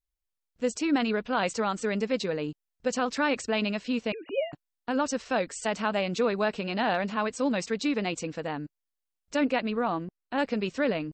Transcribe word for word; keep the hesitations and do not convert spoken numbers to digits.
There's too many replies to answer individually, but I'll try explaining a few things here. A lot of folks said how they enjoy working in U R and how it's almost rejuvenating for them. Don't get me wrong, U R can be thrilling,